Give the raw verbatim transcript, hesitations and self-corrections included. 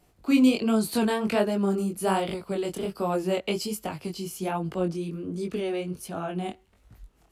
Quindi non sto neanche a demonizzare quelle tre cose e ci sta che ci sia un po' di, di prevenzione.